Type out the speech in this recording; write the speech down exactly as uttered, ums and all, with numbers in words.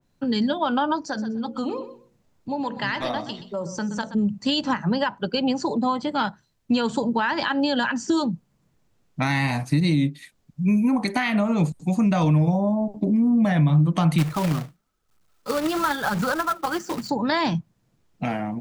đến lúc mà nó nó sần nó cứng, mua một cái thì nó Vâng. chỉ kiểu sần sần, thi thoảng mới gặp được cái miếng sụn thôi, chứ còn nhiều sụn quá thì ăn như là ăn xương. À thế thì nhưng mà cái tai nó là- có phần đầu nó cũng mềm mà nó toàn thịt không à? Ừ, nhưng mà ở giữa nó vẫn có cái sụn sụn này. À